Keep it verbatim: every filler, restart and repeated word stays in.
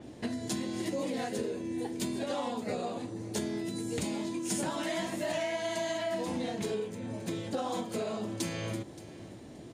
Combien de temps encore sans rien faire? Combien de temps encore?